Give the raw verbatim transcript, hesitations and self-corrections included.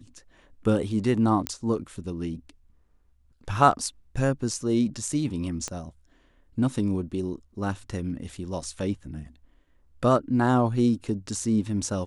but he did not look for the leak, perhaps purposely deceiving himself. Nothing would be left him if he lost faith in it. But now he could deceive himself